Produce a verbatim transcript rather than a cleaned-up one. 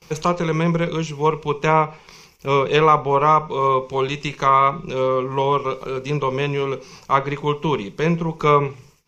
statele membre își vor putea elabora politica lor din domeniul agriculturii, pentru că